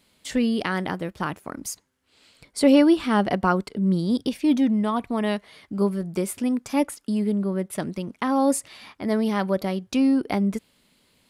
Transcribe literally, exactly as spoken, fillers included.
Tree, and other platforms. So here we have about me. If you do not want to go with this link text, you can go with something else. And then we have what I do, and this